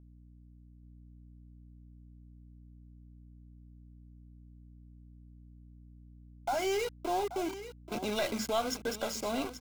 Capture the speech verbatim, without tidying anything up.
Aí, pronto, em, em suaves prestações,